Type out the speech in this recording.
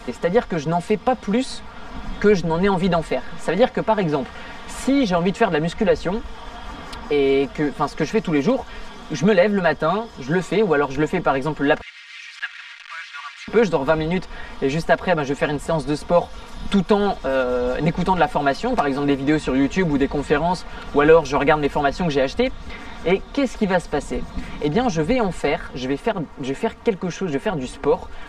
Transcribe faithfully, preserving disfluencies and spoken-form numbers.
C'est-à-dire que je n'en fais pas plus que je n'en ai envie d'en faire. Ça veut dire que par exemple, si j'ai envie de faire de la musculation, et que, enfin ce que je fais tous les jours, je me lève le matin, je le fais, ou alors je le fais par exemple l'après-midi, juste après mon repas, je dors un petit peu, je dors vingt minutes, et juste après ben, je vais faire une séance de sport tout en euh, écoutant de la formation, par exemple des vidéos sur YouTube ou des conférences, ou alors je regarde mes formations que j'ai achetées. Et qu'est-ce qui va se passer? Eh bien, je vais en faire, je vais faire, je vais faire quelque chose, je vais faire du sport